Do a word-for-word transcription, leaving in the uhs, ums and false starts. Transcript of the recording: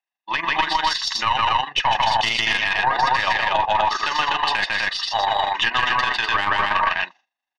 Linguists Noam Chomsky and Horace Hale author seminal texts on generative grammar and